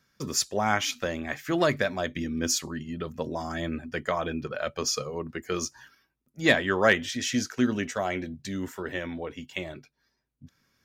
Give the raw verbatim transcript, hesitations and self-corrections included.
the splash thing, I feel like that might be a misread of the line that got into the episode, because yeah, you're right. She, she's clearly trying to do for him what he can't.